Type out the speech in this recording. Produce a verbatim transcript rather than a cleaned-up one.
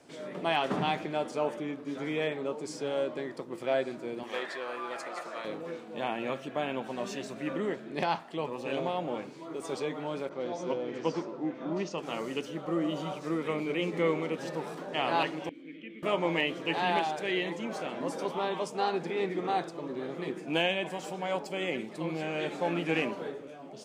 Nou ja, dan maak je inderdaad zelf die, die drie-een en dat is uh, denk ik toch bevrijdend. Uh, dan weet je uh, de wedstrijd is voorbij. Ja, en je had je bijna nog een assist op je broer. Ja, klopt. Dat was helemaal uh, mooi. Dat zou zeker mooi zijn geweest. Wat, uh, wat, hoe, hoe is dat nou? Dat je, broer, je ziet je broer gewoon erin komen, dat is toch, ja, ja. lijkt me toch wel een momentje, dat je uh, met z'n tweeën in het team staan. Was het volgens mij was het na de drie-een die we maakten, kwam hij erin, of niet? Nee, nee, het was voor mij al twee-een. Toen uh, kwam hij erin.